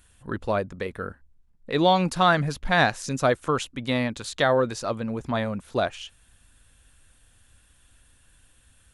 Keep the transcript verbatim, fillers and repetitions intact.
replied the baker. "A long time has passed since I first began to scour this oven with my own flesh.